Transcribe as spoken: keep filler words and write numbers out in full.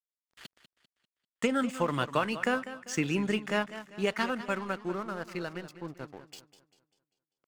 Tenen forma cònica, cilíndrica i acaben per una corona de filaments punteguts.